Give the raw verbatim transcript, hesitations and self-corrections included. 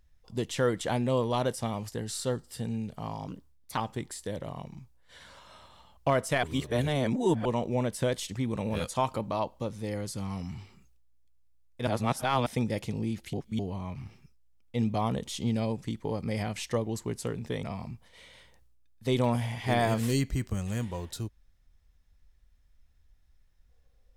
the church, I know a lot of times there's certain um, topics that um, are taboo and people don't want to touch, people don't want to yep. talk about, but there's um, it has not style. I think that can leave people um, in bondage. You know, people that may have struggles with certain things. Um, they don't have. They leave people in limbo too.